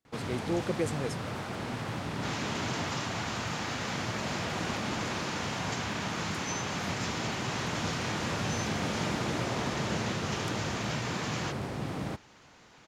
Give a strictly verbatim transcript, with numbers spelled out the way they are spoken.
Okay, ¿tú qué piensas de eso?